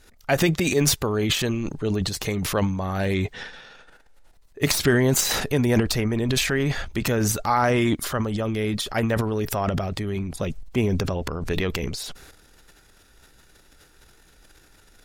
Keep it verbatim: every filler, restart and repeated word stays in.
I think the inspiration really just came from my experience in the entertainment industry, because I, from a young age, I never really thought about doing, like, being a developer of video games.